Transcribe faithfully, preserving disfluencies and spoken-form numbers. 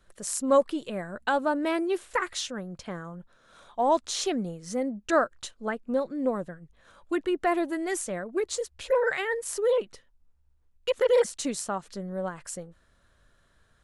the smoky air of a manufacturing town, all chimneys and dirt like Milton Northern, would be better than this air, which is pure and sweet, if it is too soft and relaxing.